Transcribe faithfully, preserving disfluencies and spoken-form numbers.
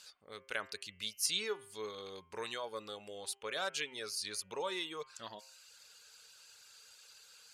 прям такі бійці в броньованому спорядженні зі зброєю. Ага.